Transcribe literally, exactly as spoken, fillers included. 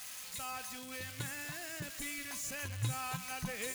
साजुए में पीर सेन का नले